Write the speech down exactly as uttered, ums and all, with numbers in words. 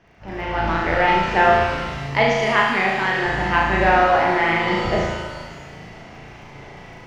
and then went longer run. So I just did half marathon a month and a half ago, and then